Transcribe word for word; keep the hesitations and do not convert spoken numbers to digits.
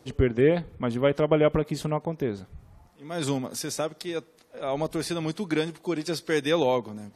de perder, mas a gente vai trabalhar para que isso não aconteça. E mais uma, você sabe que há uma torcida muito grande para o Corinthians perder logo, né?